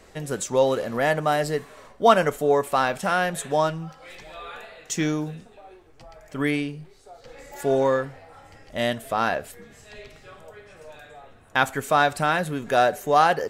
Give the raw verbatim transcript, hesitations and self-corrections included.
Let's roll it and randomize it. One and a four, five times. One, two, three, four, and five. After five times, we've got Fuad